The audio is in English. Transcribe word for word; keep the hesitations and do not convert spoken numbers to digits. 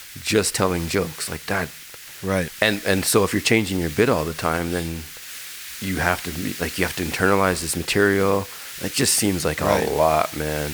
just telling jokes like that. Right. And and so if you're changing your bit all the time, then you have to like you have to internalize this material. It just seems like right. a lot, man.